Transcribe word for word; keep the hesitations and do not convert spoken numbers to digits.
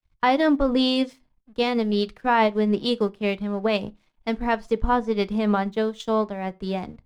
I don't believe Ganymede cried when the eagle carried him away, and perhaps deposited him on Jove's shoulder at the end.